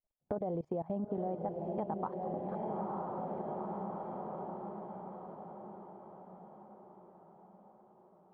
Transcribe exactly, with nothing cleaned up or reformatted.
todellisia henkilöitä ja tapahtumia.